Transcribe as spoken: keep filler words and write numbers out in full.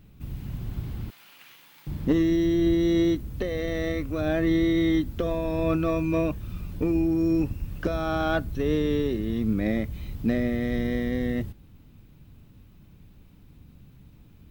行って割とのもうかぜめね